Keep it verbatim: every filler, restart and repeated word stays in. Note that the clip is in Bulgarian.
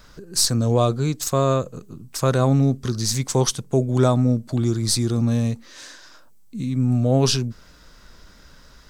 се налага и това, това реално предизвиква още по-голямо поляризиране и може